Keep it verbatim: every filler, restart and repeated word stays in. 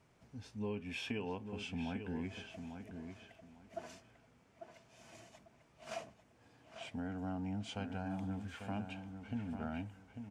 Just load your seal up with some light grease. Smear it around the inside diameter of your front pinion grind.